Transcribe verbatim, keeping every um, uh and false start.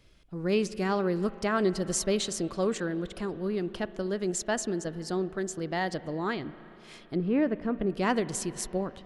A raised gallery looked down into the spacious enclosure in which Count William kept the living specimens of his own princely badge of the lion, and here the company gathered to see the sport.